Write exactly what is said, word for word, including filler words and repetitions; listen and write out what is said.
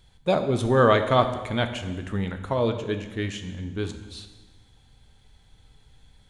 That was where I caught the connection between a college education and business.